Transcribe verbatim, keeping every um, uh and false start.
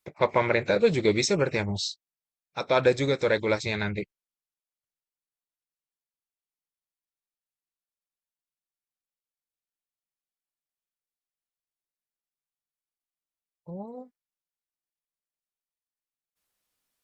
Kalau pemerintah itu juga bisa berarti ya, Mas? Atau ada juga tuh regulasinya nanti? Oh,